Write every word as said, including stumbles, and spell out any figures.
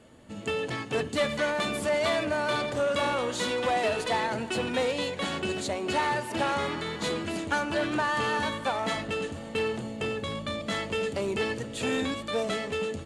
The difference in the clothes she wears down to me. The change has come, she's under my thumb. Ain't it the truth, babe?